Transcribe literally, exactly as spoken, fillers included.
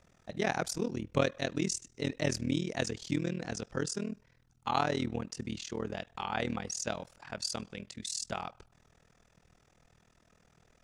Yeah, absolutely. But at least in, as me, as a human, as a person, I want to be sure that I myself have something to stop